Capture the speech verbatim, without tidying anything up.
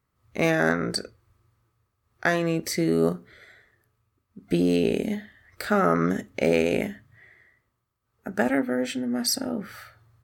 and I need to become a, a better version of myself.